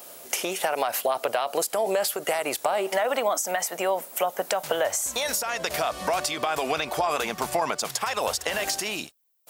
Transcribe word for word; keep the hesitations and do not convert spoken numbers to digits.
Teeth out of my Flopadopolis. Don't mess with Daddy's bite. Nobody wants to mess with your Flopadopolis. Inside the Cup, brought to you by the winning quality and performance of Titleist N X T.